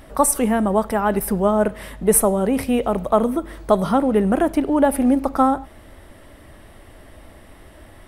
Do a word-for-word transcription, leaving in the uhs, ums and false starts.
قصفها مواقع للثوار بصواريخ أرض أرض تظهر للمرة الأولى في المنطقة